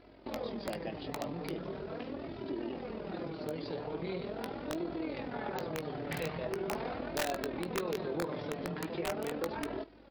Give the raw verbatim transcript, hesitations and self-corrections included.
Si sa kan suka mungkin. So it's a hobby. As many as we can. The video is a work of certain teacher members.